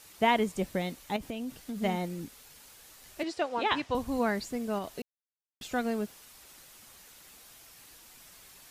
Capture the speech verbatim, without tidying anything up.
that is different, I think, mm-hmm. than... I just don't want yeah. people who are single, struggling with